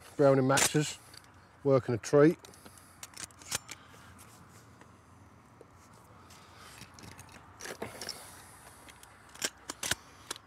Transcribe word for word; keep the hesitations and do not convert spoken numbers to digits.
Browning Maxes, working a treat.